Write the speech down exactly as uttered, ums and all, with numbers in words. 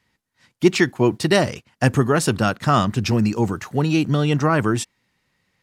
Get your quote today at Progressive dot com to join the over twenty-eight million drivers